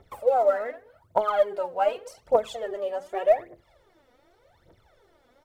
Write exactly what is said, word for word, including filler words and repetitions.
forward on the white portion of the needle threader,